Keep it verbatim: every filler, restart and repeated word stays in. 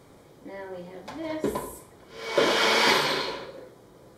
Now we have this.